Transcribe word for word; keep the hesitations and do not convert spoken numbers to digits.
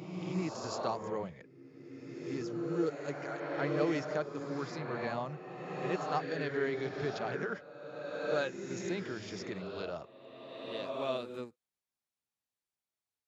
he needs to stop throwing it. He is really, like, I, I know he's cut the four-seamer down, and it's not been a very good pitch either, but the sinker's just getting lit up. Yeah, well, the